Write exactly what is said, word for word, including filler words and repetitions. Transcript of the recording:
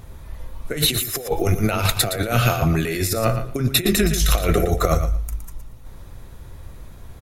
Welche Vor- und Nachteile haben Laser- und Tintenstrahldrucker?